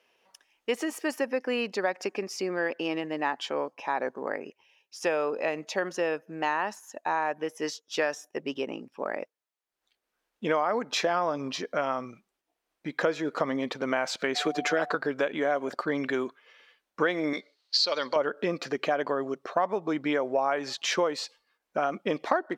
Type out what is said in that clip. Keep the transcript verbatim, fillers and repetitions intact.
This is specifically direct-to-consumer and in the natural category. So in terms of mass, uh, this is just the beginning for it. You know, I would challenge, um, because you're coming into the mass space with the track record that you have with Green Goo, bringing Southern Butter into the category would probably be a wise choice, um, in part